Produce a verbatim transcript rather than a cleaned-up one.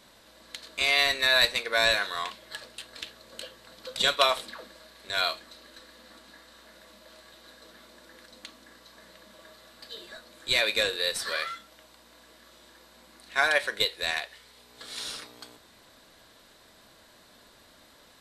And now that I think about it, I'm wrong. Jump off. No. Yeah, we go this way. How did I forget that?